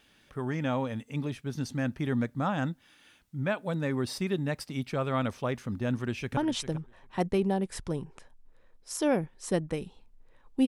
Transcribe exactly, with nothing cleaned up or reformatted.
Perino and English businessman Peter McMahon met when they were seated next to each other on a flight from Denver to Chicago. Punish them had they not explained. "Sir," said they, "we